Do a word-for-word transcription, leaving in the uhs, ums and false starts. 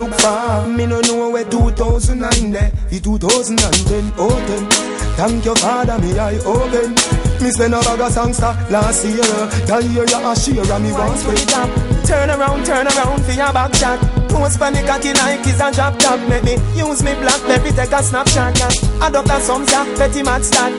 far. Me no know where two thousand nine there, the two thousand ten, oh ten. Thank you Father, me I open. Me spend a bag of songster last year. That year you a share and me want to top. Turn around, turn around for your back shot. Post panic cocky like it's a drop top. Make me use me black, let me take a snapshot. Adopt a some ya, petty mad start.